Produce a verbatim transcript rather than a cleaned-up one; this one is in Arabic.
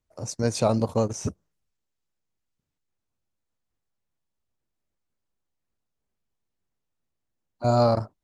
ما سمعتش عنه خالص. اه.